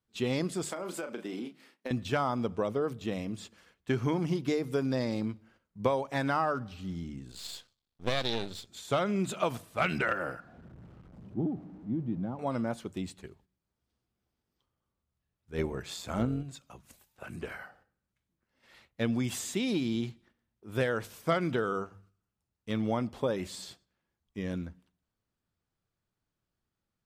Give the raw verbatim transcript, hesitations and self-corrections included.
James, the son of Zebedee, and John, the brother of James, to whom he gave the name Boanerges, that is, sons of thunder. Ooh, you did not want to mess with these two. They were sons of thunder. And we see their thunder in one place in